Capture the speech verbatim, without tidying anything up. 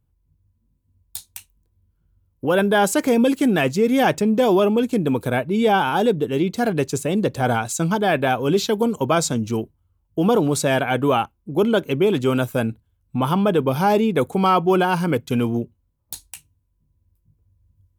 Waɗanda suka yi mulkin Najeriya tun dawowar mulkin dimokuraɗiyya a alif da ɗari tara da casa'in da tara sun haɗa da Olusegun Obasanjo, Umaru Musa Yar'adua, Goodluck Ebele Jonathan, Muhammadu Buhari da kuma Bola Ahmed Tinubu.